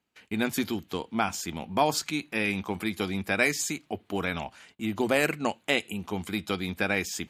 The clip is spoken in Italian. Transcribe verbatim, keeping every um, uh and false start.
Innanzitutto, Massimo, Boschi è in conflitto di interessi oppure no? Il governo è in conflitto di interessi